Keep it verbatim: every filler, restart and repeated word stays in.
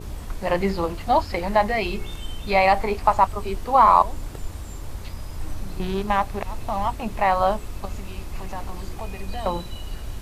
Era dezoito, não sei, nada daí. E aí ela teria que passar pro ritual de maturação, assim, pra ela conseguir usar todos os poderes dela.